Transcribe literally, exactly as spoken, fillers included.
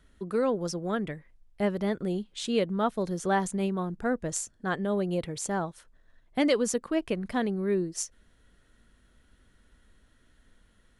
The girl was a wonder. Evidently, she had muffled his last name on purpose, not knowing it herself. And it was a quick and cunning ruse.